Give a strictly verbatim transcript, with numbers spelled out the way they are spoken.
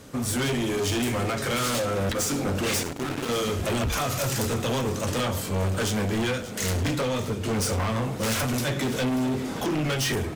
الزويري جريمة نكرة مسكنا تونس الكل. الأبحاث أثبتت تورط أطراف أجنبية بتواطؤ تونس معهم، ونحب نأكد أن كل من شارك